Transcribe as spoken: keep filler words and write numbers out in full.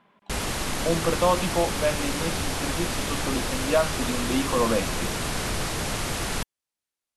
Un prototipo venne messo in servizio sotto le sembianze di un veicolo vecchio.